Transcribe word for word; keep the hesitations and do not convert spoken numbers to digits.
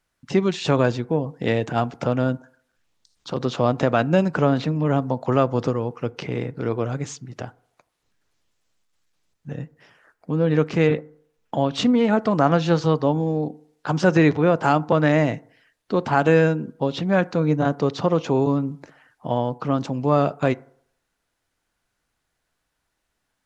팁을 주셔가지고, 예, 다음부터는 저도 저한테 맞는 그런 식물을 한번 골라보도록 그렇게 노력을 하겠습니다. 네. 오늘 이렇게 어, 취미 활동 나눠주셔서 너무 감사드리고요. 다음번에 또 다른 뭐 취미 활동이나 또 서로 좋은 어, 그런 정보가